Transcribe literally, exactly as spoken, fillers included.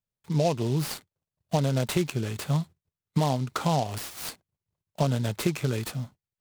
models on an articulator, mount casts on an articulator.